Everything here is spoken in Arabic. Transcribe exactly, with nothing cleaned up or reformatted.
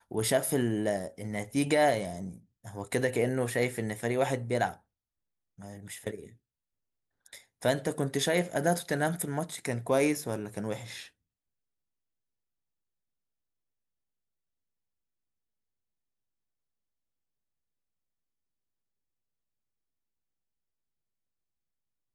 وشاف ال- النتيجة، يعني هو كده كأنه شايف ان فريق واحد بيلعب، ما- مش فريق. فانت كنت شايف اداء توتنهام في الماتش كان كويس ولا كان وحش؟